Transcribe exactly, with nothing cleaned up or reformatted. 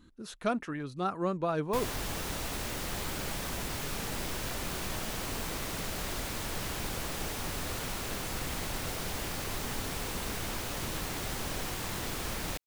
This country is not run by vote.